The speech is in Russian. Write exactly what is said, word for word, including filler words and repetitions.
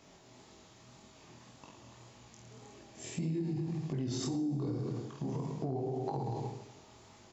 фильм прислуга в окко